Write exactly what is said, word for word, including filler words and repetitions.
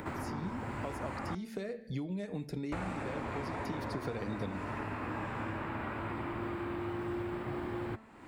Sie als aktive, junge Unternehmen die Welt positiv zu verändern.